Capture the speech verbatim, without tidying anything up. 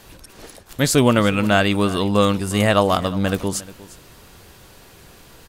I'm actually wondering whether or not he was alone, because he had a lot of medicals.